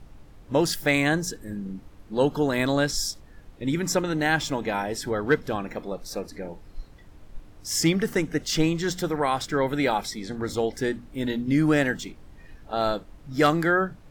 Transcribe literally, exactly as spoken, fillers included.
Most fans and local analysts, and even some of the national guys who I ripped on a couple episodes ago, seem to think the changes to the roster over the offseason resulted in a new energy. Uh, younger,